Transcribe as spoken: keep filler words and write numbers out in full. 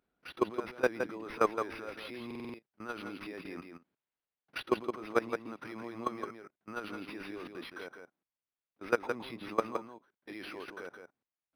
Чтобы оставить голосовое сообщение, нажмите один. Чтобы позвонить на прямой номер, нажмите звездочка. Закончить звонок, решетка.